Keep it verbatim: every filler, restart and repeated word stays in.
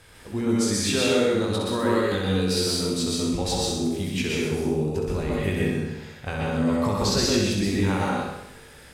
We went to see the show, that was great, and there's some, some possible future for the play Hidden. And our conversations being had